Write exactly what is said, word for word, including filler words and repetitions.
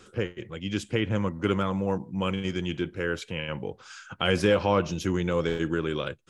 paid. Like you just paid him a good amount of more money than you did Paris Campbell. Isaiah Hodgins, who we know they really like.